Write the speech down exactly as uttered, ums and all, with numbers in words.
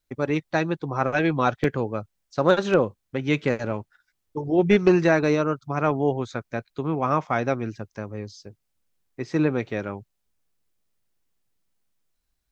पर एक टाइम में तुम्हारा भी मार्केट होगा। समझ रहे हो मैं ये कह रहा हूँ। तो वो भी मिल जाएगा यार, और तुम्हारा वो हो सकता है, तो तुम्हें वहां फायदा मिल सकता है भाई उससे। इसीलिए मैं कह रहा हूँ।